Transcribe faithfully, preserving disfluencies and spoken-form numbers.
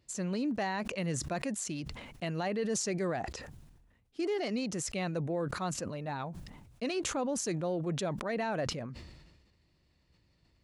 and leaned back in his bucket seat and lighted a cigarette. He didn't need to scan the board constantly now. Any trouble signal would jump right out at him.